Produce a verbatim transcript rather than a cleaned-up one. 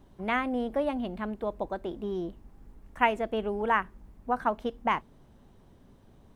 หน้านี้ก็ยังเห็นทำตัวปกติดีใครจะไปรู้ล่ะว่าเขาคิดแบบ